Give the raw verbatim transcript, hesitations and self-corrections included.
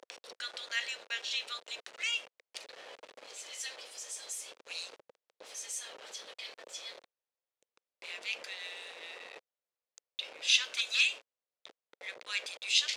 Quand on allait au marché vendre les poulets. Et c'est les hommes qui faisaient ça aussi? Oui. Ils faisaient ça à partir de quelle matière? Et avec euh, du châtaignier. Le bois était du châtaignier.